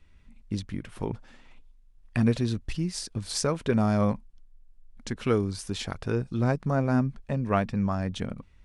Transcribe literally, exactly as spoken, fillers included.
is beautiful, and it is a piece of self-denial to close the shutter, light my lamp, and write in my journal.